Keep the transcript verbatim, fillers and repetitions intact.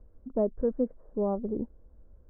by perfect suavity.